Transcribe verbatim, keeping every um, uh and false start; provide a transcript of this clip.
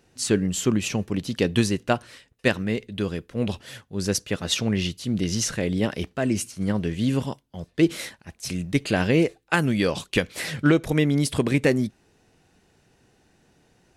Seule une solution politique à deux États permet de répondre aux aspirations légitimes des Israéliens et Palestiniens de vivre en paix, a-t-il déclaré à New York. Le Premier ministre britannique